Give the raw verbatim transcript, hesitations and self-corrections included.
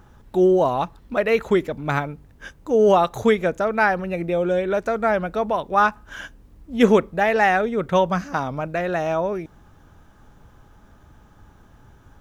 กูเหรอไม่ได้คุยกับมันกูอ่ะคุยกับเจ้านายมันอย่างเดียวเลยแล้วเจ้านายมันก็บอกว่าหยุดได้แล้วหยุดโทรมาหามันได้แล้ว